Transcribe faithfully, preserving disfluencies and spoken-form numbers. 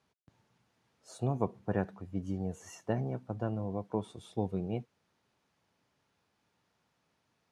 Снова по порядку ведения заседания по данному вопросу слово имеет